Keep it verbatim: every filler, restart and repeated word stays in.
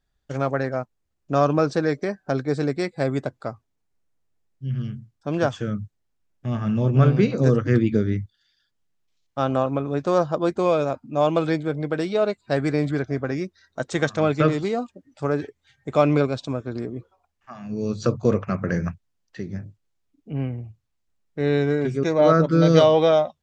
रखना पड़ेगा। नॉर्मल से लेके, हल्के से लेके एक हैवी तक का। हम्म। समझा? अच्छा। हाँ हाँ, नॉर्मल भी हम्म और जैसे हैवी का भी। हाँ नॉर्मल, वही तो वही तो नॉर्मल रेंज भी रखनी पड़ेगी और एक हैवी रेंज भी रखनी पड़ेगी, अच्छे हाँ कस्टमर के सब। लिए भी और थोड़े इकोनॉमिकल कस्टमर के लिए भी। हाँ वो सबको रखना पड़ेगा। ठीक है। हम्म फिर ठीक है, इसके उसके बाद बाद अपना क्या होगा?